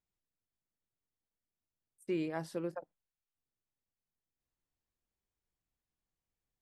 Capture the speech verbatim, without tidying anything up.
Sì, assolutamente.